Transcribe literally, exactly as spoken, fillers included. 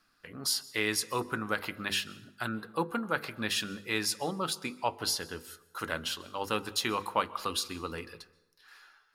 is open recognition. And open recognition is almost the opposite of credentialing, although the two are quite closely related.